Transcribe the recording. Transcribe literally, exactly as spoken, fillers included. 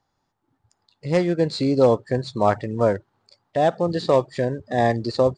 Here you can see the option Smart Invert. Tap on this option and this option